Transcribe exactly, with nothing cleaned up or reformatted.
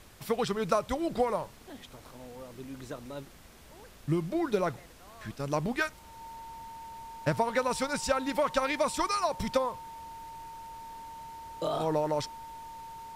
Feu rouge au milieu de la tour ou quoi là? Je suis en train de regarder le lézard de la... Le boule de la... Putain de la bouguette. Elle va regarder sonner s'il y a un livreur qui arrive à sonner là, putain. Oh là là, je...